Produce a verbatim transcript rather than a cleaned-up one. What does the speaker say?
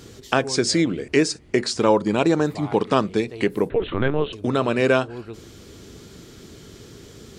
accesible. Es extraordinariamente importante que proporcionemos una manera